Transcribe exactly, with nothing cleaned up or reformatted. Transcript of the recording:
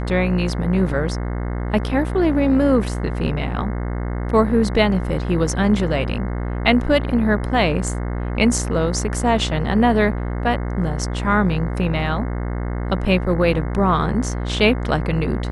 During these maneuvers, I carefully removed the female, for whose benefit he was undulating, and put in her place, in slow succession, another, but less charming female, a paperweight of bronze, shaped like a newt,